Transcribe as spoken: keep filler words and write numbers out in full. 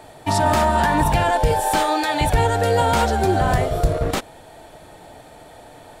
And it's gotta be soon, and it's gotta be larger than life.